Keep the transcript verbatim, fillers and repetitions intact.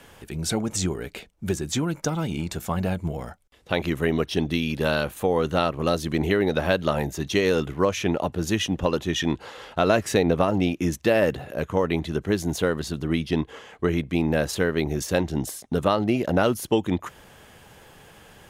Savings are with Zurich. Visit zurich dot I E to find out more. Thank you very much indeed uh, for that. Well, as you've been hearing in the headlines, a jailed Russian opposition politician Alexei Navalny is dead, according to the prison service of the region where he'd been uh, serving his sentence. Navalny, an outspoken